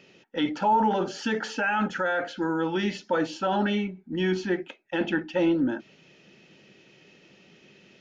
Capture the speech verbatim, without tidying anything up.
A total of six soundtracks were released by Sony Music Entertainment.